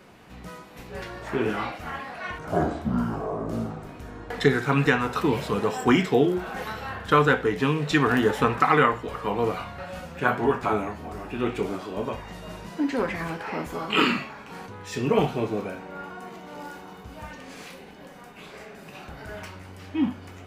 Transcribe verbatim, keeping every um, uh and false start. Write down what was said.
脆凉。这是他们店的特色，叫回头。这要在北京，基本上也算大脸火烧了吧？这还不是大脸火烧，这就是韭菜盒子。那这有啥特色？形状特色呗。嗯。